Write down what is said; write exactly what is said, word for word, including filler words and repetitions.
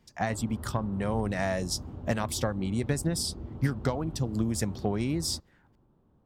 as you become known as an upstart media business, you're going to lose employees.